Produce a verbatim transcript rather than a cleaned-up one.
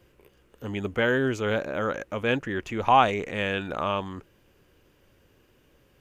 I mean, the barriers are, are, of entry are too high, and um,